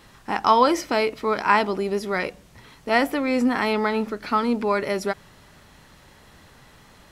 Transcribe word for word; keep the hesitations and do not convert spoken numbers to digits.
I always fight for what I believe is right. That is the reason I am running for county board as rep.